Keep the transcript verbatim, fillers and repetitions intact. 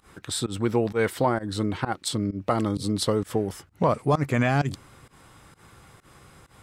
circuses with all their flags and hats and banners and so forth. Well, one can argue